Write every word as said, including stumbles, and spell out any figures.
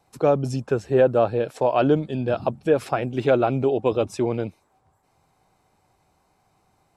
Aufgabe sieht das Heer daher vor allem in der Abwehr feindlicher Landeoperationen.